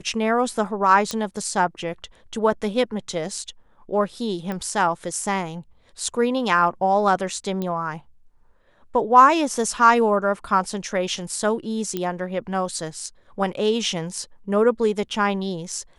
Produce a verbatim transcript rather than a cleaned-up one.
which narrows the horizon of the subject to what the hypnotist, or he himself, is saying, screening out all other stimuli. But why is this high order of concentration so easy under hypnosis, when Asians, notably the Chinese,